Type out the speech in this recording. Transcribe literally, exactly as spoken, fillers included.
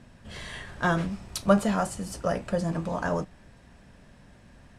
Um, once the house is like presentable, I will